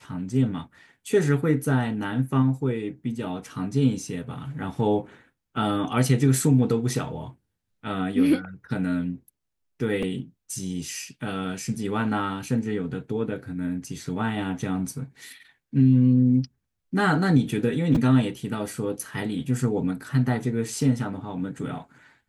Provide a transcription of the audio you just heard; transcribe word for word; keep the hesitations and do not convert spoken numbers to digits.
常见嘛，确实会在南方会比较常见一些吧。然后，嗯、而且这个数目都不小哦，呃，有的可能对几十呃十几万呐、甚至有的多的可能几十万呀这样子。嗯，那那你觉得，因为你刚刚也提到说彩礼，就是我们看待这个现象的话，我们主要